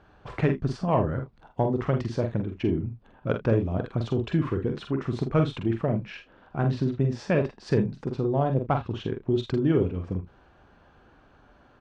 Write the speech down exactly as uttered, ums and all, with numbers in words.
Off Cape Passaro, on the twenty-second of June, at daylight, I saw two frigates which were supposed to be French, and it has been said since that a line of battleship was to leeward of them.